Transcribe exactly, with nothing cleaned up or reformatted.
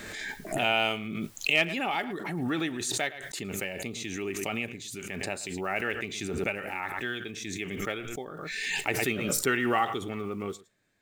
Um, and, you know, I, I really respect Tina Fey. I think she's really funny. I think she's a fantastic writer. I think she's a better actor than she's given credit for. I think thirty Rock was one of the most